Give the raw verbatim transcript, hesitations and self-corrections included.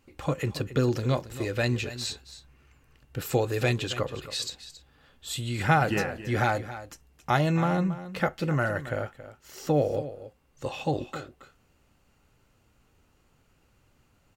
put into building up the Avengers before the Avengers got released. So you had yeah. you had Iron Man, Captain America, Thor, the Hulk.